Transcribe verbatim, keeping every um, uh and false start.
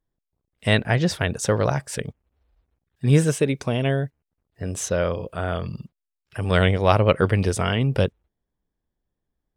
And I just find it so relaxing. And he's a city planner. And so um, I'm learning a lot about urban design, but